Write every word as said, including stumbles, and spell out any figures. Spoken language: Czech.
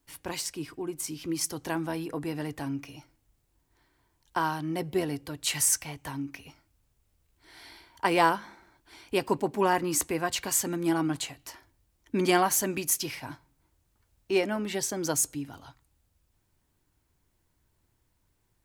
V pražských ulicích místo tramvají objevily tanky. A nebyly to české tanky. A já, jako populární zpěvačka, jsem měla mlčet. Měla jsem být sticha. Jenomže jsem zaspívala.